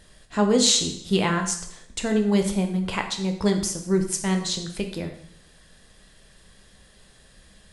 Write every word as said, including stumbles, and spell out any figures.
"How is she?" he asked, turning with him and catching a glimpse of Ruth's vanishing figure.